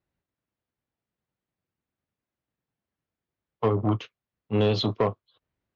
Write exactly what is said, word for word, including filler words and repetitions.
Voll gut. Ne, super.